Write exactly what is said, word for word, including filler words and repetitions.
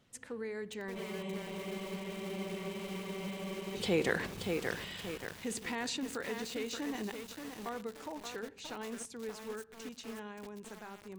Career journey. Cater, cater, cater. His passion for education and arboriculture shines through his work teaching Iowans about the